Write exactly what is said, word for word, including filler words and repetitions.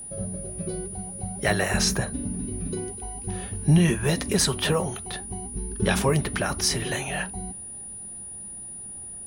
Jag läste. Nuet är så trångt. Jag får inte plats i det längre.